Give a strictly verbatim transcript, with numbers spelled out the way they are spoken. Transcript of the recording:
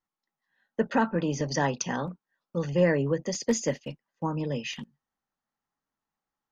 The properties of Zytel will vary with the specific formulation.